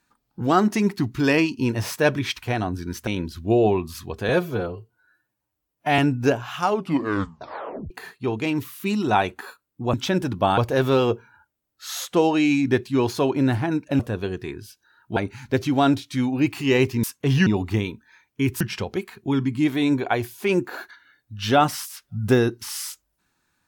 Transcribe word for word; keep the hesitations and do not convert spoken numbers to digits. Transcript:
wanting to play in established canons, in themes, worlds, whatever, and how to make your game feel like one enchanted by whatever story that you're so in hand, and whatever it is, why that you want to recreate in your game. It's a huge topic. We'll be giving, I think, just the